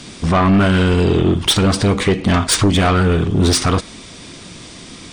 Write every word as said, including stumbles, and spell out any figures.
Mamy czternastego kwietnia współdziale ze starostwem